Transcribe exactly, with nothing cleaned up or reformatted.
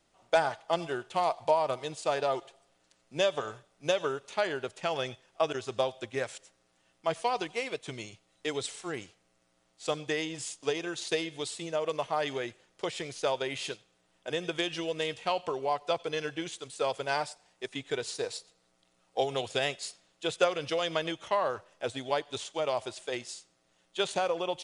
back, under, top, bottom, inside out. Never, never tired of telling others about the gift. My Father gave it to me. It was free. Some days later, Save was seen out on the highway pushing salvation. An individual named Helper walked up and introduced himself and asked if he could assist. Oh, no thanks. Just out enjoying my new car, as he wiped the sweat off his face. Just had a little